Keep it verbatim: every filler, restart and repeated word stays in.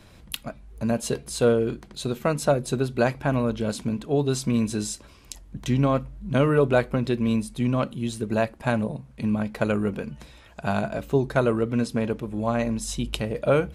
And that's it. So so the front side, so this black panel adjustment, all this means is do not, no real black printed means do not use the black panel in my color ribbon. Uh, a full color ribbon is made up of Y M C K O,